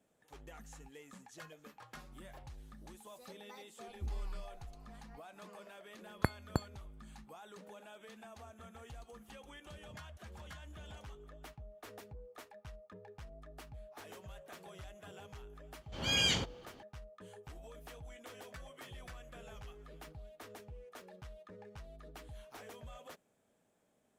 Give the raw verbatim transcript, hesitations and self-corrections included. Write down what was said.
Production, ladies and gentlemen. Yeah, we saw feeling it, surely monon. Wano kona vena manono. Walu kona vena manono. Ya bonfie wino yo mata koyanda lama. Ayo mata koyanda lama. Ubonfie wino yo mubili wanda lama. Ayo mabo.